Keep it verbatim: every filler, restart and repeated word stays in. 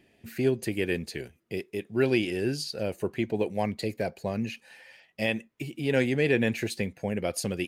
field to get into. It, it really is uh, for people that want to take that plunge. And, you know, you made an interesting point about some of the